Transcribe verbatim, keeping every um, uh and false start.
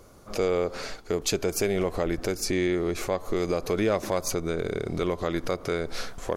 Că cetățenii localității își fac datoria față de, de localitate foarte